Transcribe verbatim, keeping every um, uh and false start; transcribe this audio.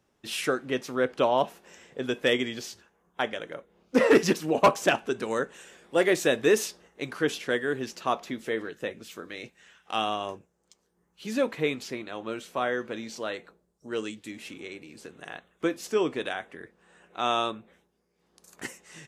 his shirt gets ripped off in the thing, and he just, I gotta go. He just walks out the door. Like I said, this and Chris Traeger, his top two favorite things for me. Um, he's okay in Saint Elmo's Fire, but he's like really douchey eighties in that. But still a good actor. Um,